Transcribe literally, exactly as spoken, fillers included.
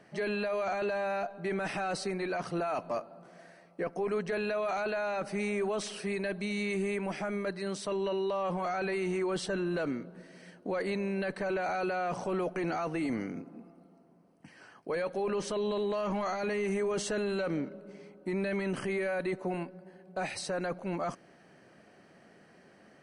جل وعلا بمحاسن الأخلاق. يقول جل وعلا في وصف نبيه محمد صلى الله عليه وسلم: وإنك لعلى خلق عظيم. ويقول صلى الله عليه وسلم: إن من خياركم أحسنكم أخلاقا.